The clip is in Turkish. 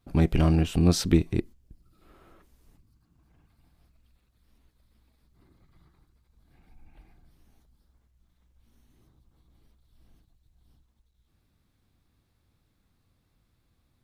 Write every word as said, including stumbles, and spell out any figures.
yapmayı planlıyorsun? Nasıl bir...